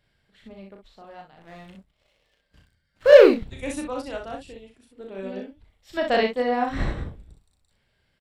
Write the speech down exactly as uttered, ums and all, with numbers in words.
Už mi někdo psal, já nevím. Fuj! Tak jestli vlastně natáčení, jsme to dojeli. Hmm. Jsme tady teda.